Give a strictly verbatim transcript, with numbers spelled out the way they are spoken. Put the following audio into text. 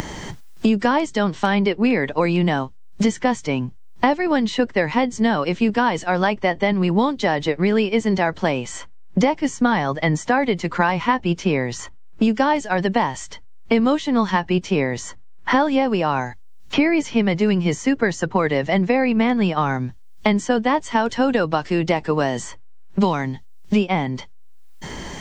You guys don't find it weird or you know, disgusting? Everyone shook their heads. No, if you guys are like that then we won't judge, it really isn't our place. Deku smiled and started to cry happy tears. You guys are the best. Emotional happy tears. Hell yeah we are. Kiri's Hima doing his super supportive and very manly arm. And so that's how Todoboku Deku was born. The end.